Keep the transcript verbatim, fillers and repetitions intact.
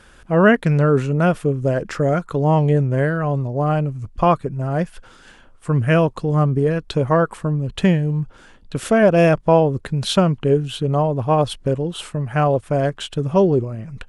I reckon there's enough of that truck along in there on the line of the pocket knife from Hell Columbia to Hark from the Tomb to fat up all the consumptives in all the hospitals from Halifax to the Holy Land.